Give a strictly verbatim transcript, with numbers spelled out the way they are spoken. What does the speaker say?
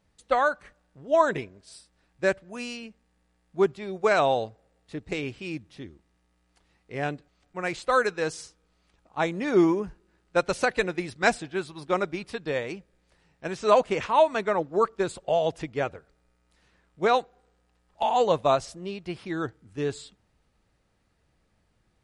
stark warnings that we would do well to pay heed to. And when I started this, I knew that the second of these messages was going to be today. And I said, okay, how am I going to work this all together? Well, all of us need to hear this